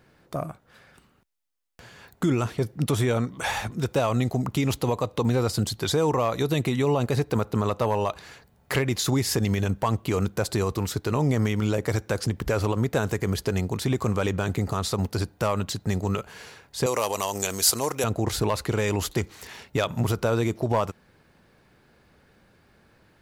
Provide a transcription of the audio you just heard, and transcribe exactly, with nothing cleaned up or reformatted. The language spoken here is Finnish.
Kyllä, ja tosiaan tämä on niin kuin kiinnostavaa katsoa, mitä tässä nyt sitten seuraa. Jotenkin jollain käsittämättömällä tavalla Credit Suisse-niminen pankki on nyt tästä joutunut sitten ongelmiin, millä ei käsittääkseni pitäisi olla mitään tekemistä niin kuin Silicon Valley Bankin kanssa, mutta sitten tämä on nyt sitten niin kuin seuraavana ongelmissa. Nordean kurssi laski reilusti, ja minusta tämä jotenkin kuvaa